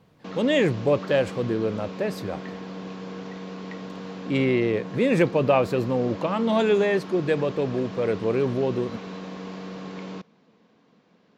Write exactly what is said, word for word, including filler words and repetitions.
Вони ж бо теж ходили на те свято. І він же подався знову в Канну Галілейську, де бо то був, перетворив воду